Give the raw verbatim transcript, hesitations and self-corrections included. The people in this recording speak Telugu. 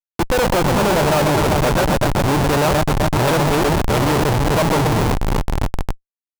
ఇతర ప్రధాన నగరాలు